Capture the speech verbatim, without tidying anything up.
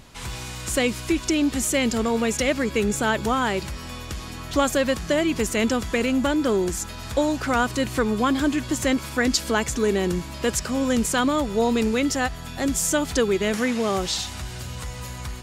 Save fifteen percent on almost everything site-wide, plus over thirty percent off bedding bundles, all crafted from one hundred percent French flax linen that's cool in summer, warm in winter and softer with every wash.